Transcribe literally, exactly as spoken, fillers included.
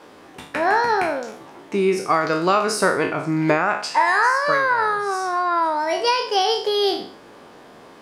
Oh. These are the Love assortment of matte oh. sprinkles.